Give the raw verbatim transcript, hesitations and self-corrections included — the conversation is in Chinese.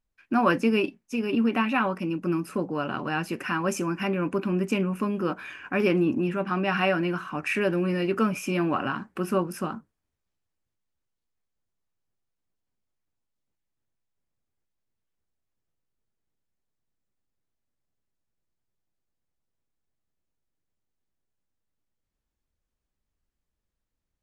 那我这个这个议会大厦我肯定不能错过了，我要去看。我喜欢看这种不同的建筑风格，而且你你说旁边还有那个好吃的东西呢，就更吸引我了。不错不错。